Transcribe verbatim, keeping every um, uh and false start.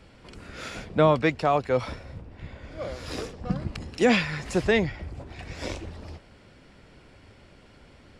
No, a big calico. Oh, is that the thing? Yeah, it's a thing.